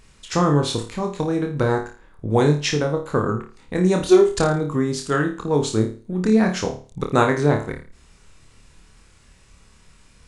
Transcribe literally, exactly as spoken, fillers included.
Astronomers have calculated back when it should have occurred, and the observed time agrees very closely with the actual, but not exactly.